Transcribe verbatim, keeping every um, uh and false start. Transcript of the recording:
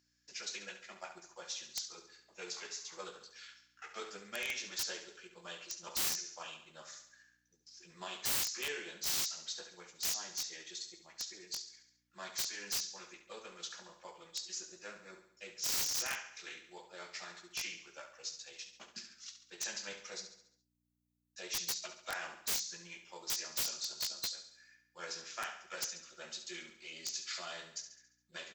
interesting, then come back with questions for those bits that are relevant. But the major mistake that people make is not simplifying enough. In my experience, I'm stepping away from science here just to give my experience, my experience is one of the other most common problems is that they don't know exactly what they are trying to achieve with that presentation. They tend to make presentations about the new policy on so-and-so and so-and-so, whereas in fact the best thing for them to do is to try and make